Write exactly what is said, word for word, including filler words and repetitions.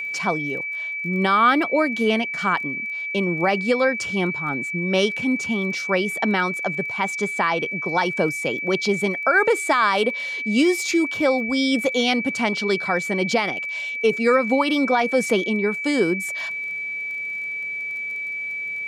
tell you, non-organic cotton in regular tampons may contain trace amounts of the pesticide glyphosate, which is an herbicide used to kill weeds and potentially carcinogenic. If you're avoiding glyphosate in your foods,